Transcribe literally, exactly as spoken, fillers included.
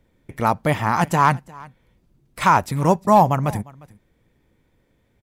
กลับไปหาอาจารย์ข้าจึงรบร่อมันมาถึง